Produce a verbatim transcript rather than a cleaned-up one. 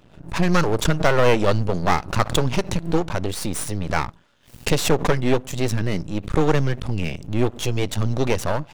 팔만 오천 달러의 연봉과 각종 혜택도 받을 수 있습니다. 캐시 호컬 뉴욕 주지사는 이 프로그램을 통해 뉴욕주 및 전국에서